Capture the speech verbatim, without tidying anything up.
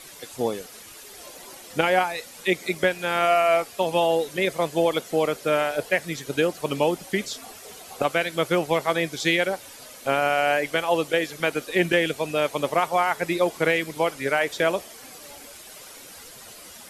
voor je? Nou ja, ik, ik ben uh, toch wel meer verantwoordelijk voor het, uh, het technische gedeelte van de motorfiets. Daar ben ik me veel voor gaan interesseren. Uh, ik ben altijd bezig met het indelen van de, van de vrachtwagen die ook gereden moet worden. Die rijd ik zelf.